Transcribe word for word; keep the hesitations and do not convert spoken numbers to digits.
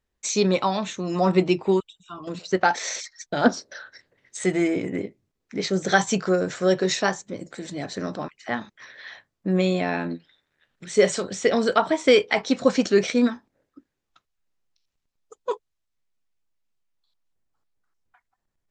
Scier mes hanches ou m'enlever des côtes, enfin bon, je sais pas. Enfin, c'est des des des choses drastiques que faudrait que je fasse, mais que je n'ai absolument pas envie de faire. Mais, hem, c'est sur c'est on se après c'est à qui profite le crime?